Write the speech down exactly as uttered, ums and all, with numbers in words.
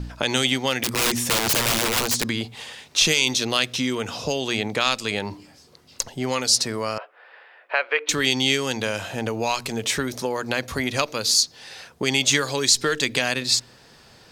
I know you want to do great things. I know you want us to be changed and like you and holy and godly, and you want us to uh, have victory in you and to, and to walk in the truth, Lord. And I pray you'd help us. We need your Holy Spirit to guide us.